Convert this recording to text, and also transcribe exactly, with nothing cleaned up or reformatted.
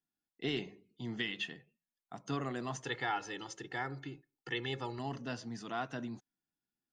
E, invece, attorno alle nostre case e ai nostri campi premeva un'orda smisurata d'inferni.